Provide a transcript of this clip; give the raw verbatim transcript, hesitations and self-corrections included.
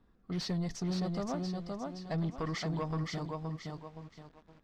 Że się nie chce wymiotować? Emil poruszył głową.